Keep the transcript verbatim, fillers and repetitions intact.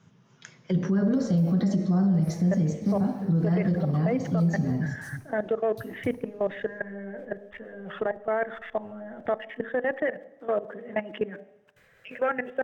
El pueblo se encuentra situado en la extensa estepa, rural de Pilar y Encinares. De Roken City was uh, het uh, gelijkwaardig van uh, een pakje sigaretten roken in één keer. Ik woon in de